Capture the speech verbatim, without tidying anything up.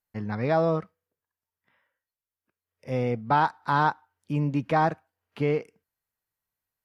el navegador, eh, va a indicar que